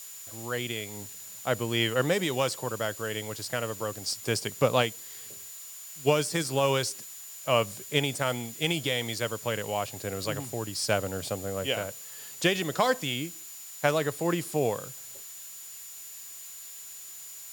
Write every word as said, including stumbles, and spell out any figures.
rating, I believe, or maybe it was quarterback rating, which is kind of a broken statistic, but like was his lowest of any time, any game he's ever played at Washington. It was like mm-hmm. a forty-seven or something like yeah. that. J J McCarthy had like a forty-four.